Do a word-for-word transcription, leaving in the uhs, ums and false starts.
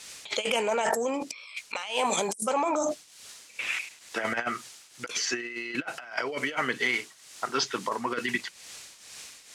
محتاجه ان انا اكون معايا مهندس برمجه. تمام، بس لا هو بيعمل ايه؟ هندسه البرمجه دي بت